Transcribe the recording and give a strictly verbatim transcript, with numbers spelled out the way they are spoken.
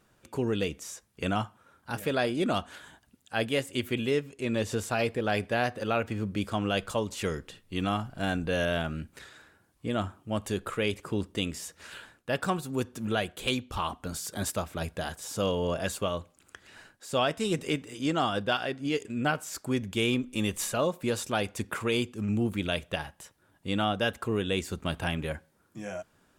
correlates, you know? I yeah. feel like, you know, I guess if you live in a society like that, a lot of people become like cultured, you know, and, um, you know, want to create cool things. That comes with like K-pop and, and stuff like that. So as well. So I think it, it you know, that not Squid Game in itself, just like to create a movie like that, you know, that correlates with my time there. Yeah.